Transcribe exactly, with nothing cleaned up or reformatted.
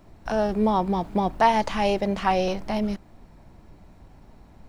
เออหมอหมอหมอแปลไทยเป็นไทยได้ไหม